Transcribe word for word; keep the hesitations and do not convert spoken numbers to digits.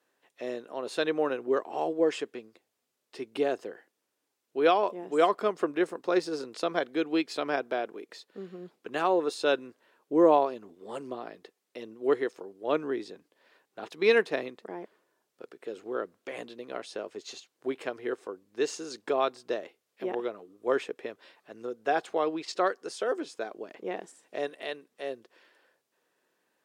and on a Sunday morning, we're all worshiping together. We all yes. we all come from different places, and some had good weeks, some had bad weeks. Mm-hmm. But now all of a sudden, we're all in one mind, and we're here for one reason, not to be entertained, right? But because we're abandoning ourselves. It's just we come here for this is God's day, and yeah. we're going to worship Him, and the, that's why we start the service that way. Yes, and and and